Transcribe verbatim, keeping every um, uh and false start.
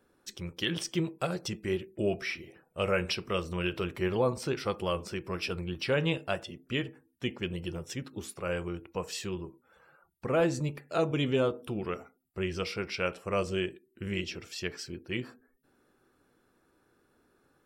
кельтским, а теперь общий. Раньше праздновали только ирландцы, шотландцы и прочие англичане, а теперь тыквенный геноцид устраивают повсюду. Праздник – аббревиатура, произошедшая от фразы «Вечер всех святых»,